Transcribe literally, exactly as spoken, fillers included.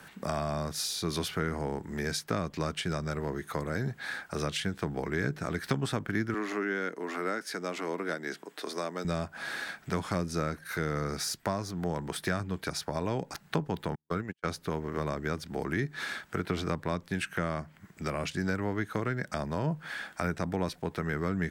a zo svojho miesta a tlačí na nervový koreň a začne to bolieť, ale k tomu sa pridružuje už reakcia nášho organizmu. To znamená, dochádza k spazmu alebo stiahnutia svalov a to potom veľmi často veľa viac bolí, pretože tá platnička dráždi nervový koreň, áno, ale tá bolesť potom je veľmi